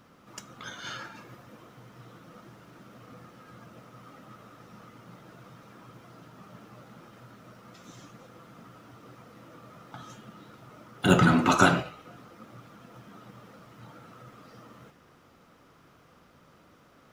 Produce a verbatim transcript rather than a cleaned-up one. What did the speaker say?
Ada penampakan.